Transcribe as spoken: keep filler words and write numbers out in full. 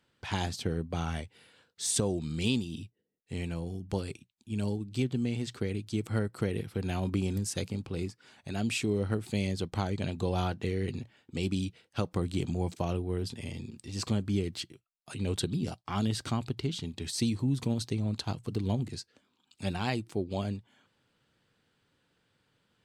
passed her by so many, you know, but, you know, give the man his credit, give her credit for now being in second place. And I'm sure her fans are probably going to go out there and maybe help her get more followers. And it's just going to be a, you know, to me, an honest competition to see who's going to stay on top for the longest. And I, for one,